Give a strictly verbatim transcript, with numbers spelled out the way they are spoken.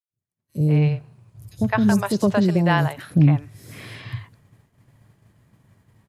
ככה מה שצריכה שלידה עלייך, כן.